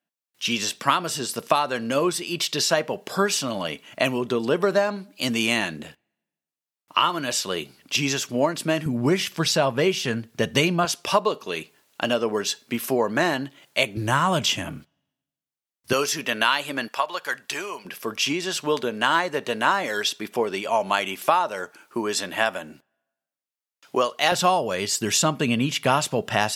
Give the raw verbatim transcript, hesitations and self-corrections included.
Jesus promises the Father knows each disciple personally and will deliver them in the end. Ominously, Jesus warns men who wish for salvation that they must publicly, in other words, before men, acknowledge him. Those who deny him in public are doomed, for Jesus will deny the deniers before the Almighty Father who is in heaven. Well, as always, there's something in each gospel passage